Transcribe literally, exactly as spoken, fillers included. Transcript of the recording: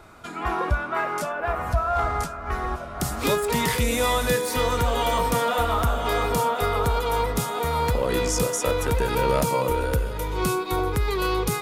گفتی خیال تو راحت پاییز وسط دل بهاره